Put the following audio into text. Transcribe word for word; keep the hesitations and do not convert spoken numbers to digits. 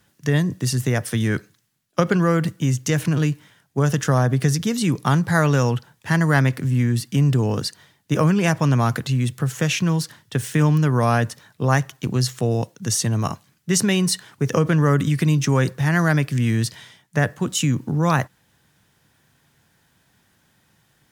then this is the app for you. OpenRoad is definitely worth a try because it gives you unparalleled panoramic views indoors, the only app on the market to use professionals to film the rides like it was for the cinema. This means with OpenRoad, you can enjoy panoramic views that puts you right